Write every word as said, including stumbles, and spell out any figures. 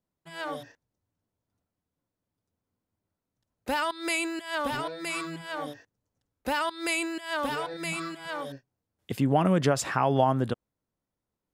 now. Pound me now. Pound me now. Pound me now. Pound me now. If you want to adjust how long the